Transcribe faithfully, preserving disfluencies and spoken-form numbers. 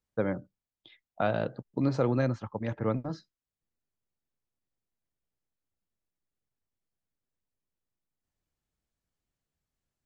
También. Ah, ¿tú pones alguna de nuestras comidas peruanas?